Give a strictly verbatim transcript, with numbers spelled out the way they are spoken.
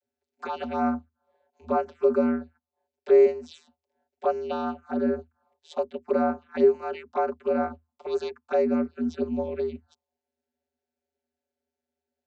कान्हा बाँधवगढ पेन्च पन्ना आरो सतपुरा हायुङारि पार्कफोरा project tiger ओनसोल महरै